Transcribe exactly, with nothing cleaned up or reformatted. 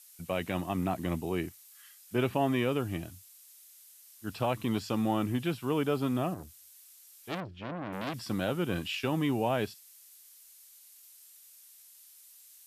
Like, I'm, I'm not going to believe. But if on the other hand, you're talking to someone who just really doesn't know, they just genuinely need some evidence. Show me why it's